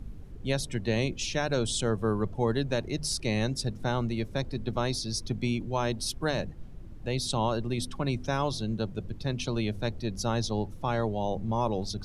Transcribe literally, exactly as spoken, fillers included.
Yesterday, Shadow Server reported that its scans had found the affected devices to be widespread. They saw at least twenty thousand of the potentially affected Zyxel firewall models